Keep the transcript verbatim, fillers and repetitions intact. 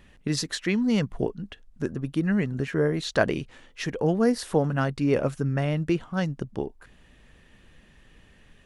It is extremely important that the beginner in literary study should always form an idea of the man behind the book.